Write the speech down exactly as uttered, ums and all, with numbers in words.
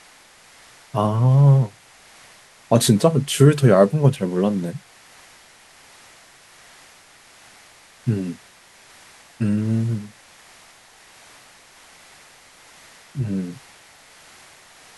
아, 아, 진짜? 줄 더 얇은 건 잘 몰랐네. 음, 음, 음.